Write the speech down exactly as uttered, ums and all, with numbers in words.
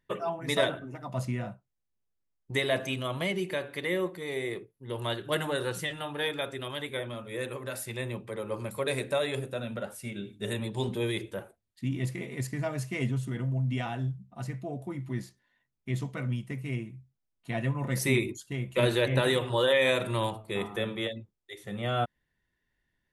aún está Mira, con esa capacidad. de Latinoamérica creo que los mayores, bueno, pues recién nombré Latinoamérica y me olvidé de los brasileños, pero los mejores estadios están en Brasil, desde mi punto de vista. Sí, es que, es que sabes que ellos tuvieron mundial hace poco y pues eso permite que, que haya unos recursos Sí, que, que que los haya estadios llenen. modernos, que estén bien diseñados.